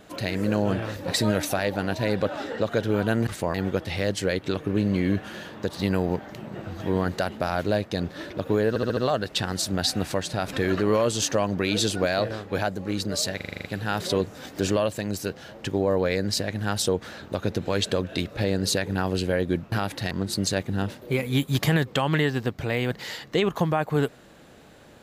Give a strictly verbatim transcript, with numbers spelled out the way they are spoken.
time, you know, and actually we were five in it, hey, but look at we went in for and we got the heads right. Look, we knew that, you know, we weren't that bad, like, and look, we had a, a lot of chances missed in the first half too. There was a strong breeze as well. We had the breeze in the second half, so there's a lot of things that to go our way in the second half. So look at the boys dug deep, hey, in the second half. It was a very good half ten minutes in the second half. Yeah, you, you kind of dominated the play, but they would come back with